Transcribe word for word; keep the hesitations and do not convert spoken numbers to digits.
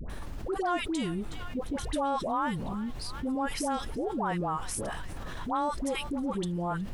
When I do, what do I want myself for my master? I'll take the wooden one.